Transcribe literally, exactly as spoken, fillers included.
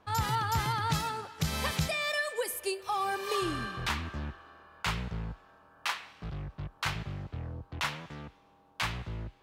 Consider whiskey or me.